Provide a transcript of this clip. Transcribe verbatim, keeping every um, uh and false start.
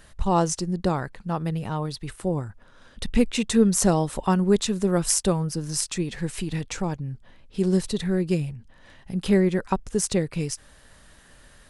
paused in the dark not many hours before, to picture to himself on which of the rough stones of the street her feet had trodden, he lifted her again, and carried her up the staircase.